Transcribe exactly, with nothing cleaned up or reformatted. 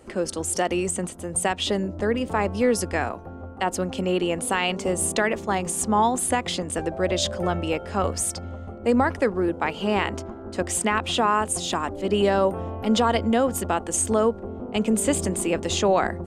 coastal studies since its inception thirty-five years ago. That's when Canadian scientists started flying small sections of the British Columbia coast. They marked the route by hand, took snapshots, shot video, and jotted notes about the slope and consistency of the shore.